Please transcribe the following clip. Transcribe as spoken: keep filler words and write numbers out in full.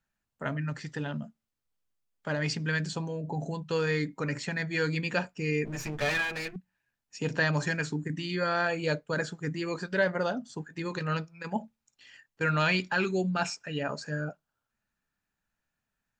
Para mí no existe el alma. Para mí simplemente somos un conjunto de conexiones bioquímicas que desencadenan en ciertas emociones subjetivas y actuar es subjetivo, etcétera. Es verdad, subjetivo que no lo entendemos, pero no hay algo más allá. O sea,